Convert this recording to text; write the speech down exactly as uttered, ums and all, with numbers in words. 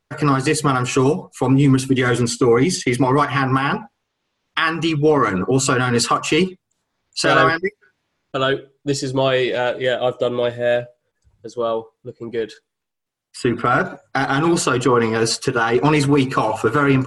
Recognise this man, I'm sure, from numerous videos and stories. He's my right-hand man, Andy Warren, also known as Hutchie. Say hello, hello Andy. Hello. This is my, uh, yeah, I've done my hair as well. Looking good. Superb. Uh, and also joining us today on his week off, a very important